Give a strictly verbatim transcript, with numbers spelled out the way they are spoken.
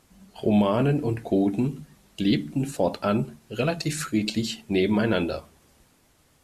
Romanen und Goten lebten fortan relativ friedlich nebeneinander.